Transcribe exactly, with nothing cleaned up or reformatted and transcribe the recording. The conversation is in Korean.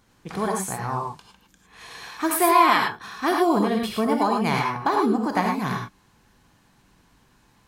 돌았어요. 학생, 아이고 오늘은 피곤해 보이네. 빵 먹고 다니나?